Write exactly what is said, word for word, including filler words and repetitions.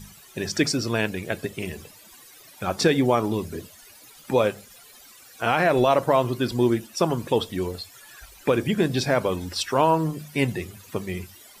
and it sticks its landing at the end. And I'll tell you why in a little bit. But I had a lot of problems with this movie, some of them close to yours. But if you can just have a strong ending for me,